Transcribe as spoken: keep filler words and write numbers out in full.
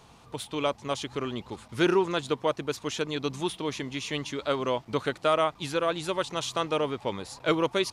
Postulat naszych rolników: wyrównać dopłaty bezpośrednie do dwieście osiemdziesiąt euro do hektara i zrealizować nasz sztandarowy pomysł. Europejski